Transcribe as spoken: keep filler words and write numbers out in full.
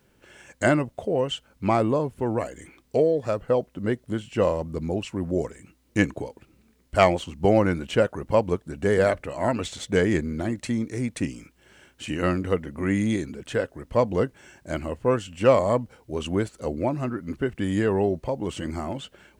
And of course, my love for writing all have helped to make this job the most rewarding, end quote. Pallas was born in the Czech Republic the day after Armistice Day in nineteen eighteen. She earned her degree in the Czech Republic, and her first job was with a one hundred fifty-year-old publishing house